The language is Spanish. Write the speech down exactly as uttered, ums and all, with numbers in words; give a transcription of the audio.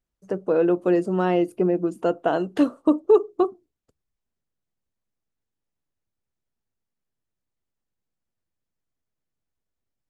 este pueblo, por eso, mae, es que me gusta tanto.